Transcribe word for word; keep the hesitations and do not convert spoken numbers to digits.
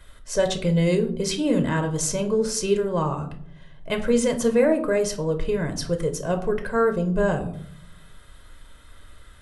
Such a canoe is hewn out of a single cedar log and presents a very graceful appearance with its upward curving bow.